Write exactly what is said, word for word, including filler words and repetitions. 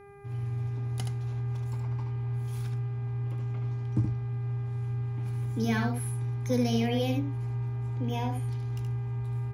Meowth, Galarian, Meowth.